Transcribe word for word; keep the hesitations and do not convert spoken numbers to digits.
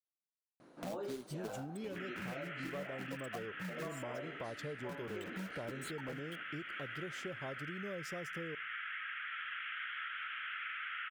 હું જૂની અને ખાલી દીવાદાંડીમાં ગયો અને મારી પાછળ જોતો રહ્યો કારણ કે મને એક અદૃશ્ય હાજરીનો અહેસાસ થયો.